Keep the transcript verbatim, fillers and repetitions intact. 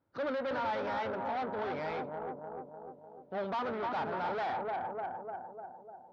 ก็มันไม่เป็นอะไรไงมันซ่อนตัวอย่างไงงงบ้างมันมีโอกาสทั้งนั้นแหละ